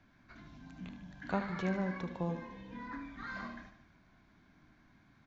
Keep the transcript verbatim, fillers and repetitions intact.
как делают укол